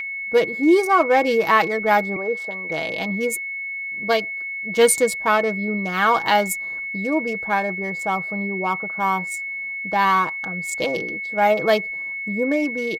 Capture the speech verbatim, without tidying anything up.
But he's already at your graduation day, and he's like just as proud of you now as you'll be proud of yourself when you walk across that um, stage, right? Like, you may be